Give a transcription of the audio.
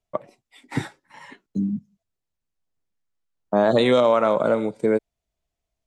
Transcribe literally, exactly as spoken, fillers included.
ايوه، ورقه وقلم وكتابة.